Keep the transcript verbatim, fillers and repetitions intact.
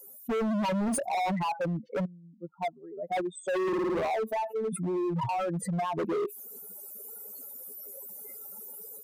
seeing homeless all happen in recovery. Like, I was so realized that it was really hard to navigate.